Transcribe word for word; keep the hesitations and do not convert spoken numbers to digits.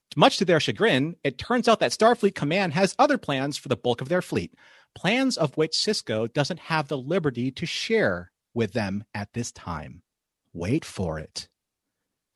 Much to their chagrin, it turns out that Starfleet Command has other plans for the bulk of their fleet, plans of which Sisko doesn't have the liberty to share with them at this time. Wait for it.